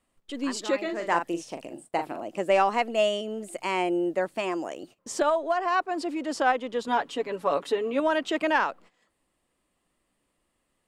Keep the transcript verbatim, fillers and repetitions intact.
To these I'm chickens? I'm going to adopt these chickens, definitely, because they all have names and they're family. So what happens if you decide you're just not chicken folks and you want to chicken out?